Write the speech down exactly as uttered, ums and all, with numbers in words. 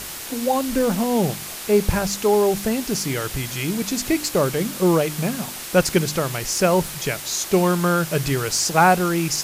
Wanderhome, a pastoral fantasy R P G which is kickstarting right now. That's going to star myself, Jeff Stormer, Adira Slattery,